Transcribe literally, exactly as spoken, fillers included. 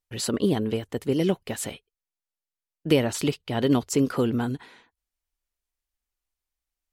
som envetet ville locka sig. Deras lycka hade nått sin kulmen